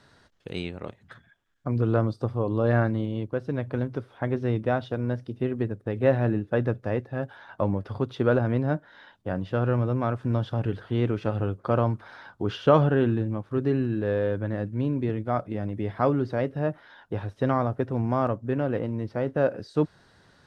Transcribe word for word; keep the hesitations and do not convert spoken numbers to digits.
فايه رأيك؟ الحمد لله مصطفى، والله يعني كويس انك اتكلمت في حاجة زي دي عشان ناس كتير بتتجاهل الفايدة بتاعتها او ما تاخدش بالها منها. يعني شهر رمضان معروف انه شهر الخير وشهر الكرم، والشهر اللي المفروض البني ادمين بيرجع يعني بيحاولوا ساعتها يحسنوا علاقتهم مع ربنا، لان ساعتها